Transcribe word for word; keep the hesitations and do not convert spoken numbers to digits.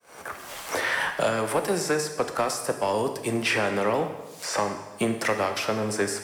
Uh, what is this podcast about in general? Some introduction in this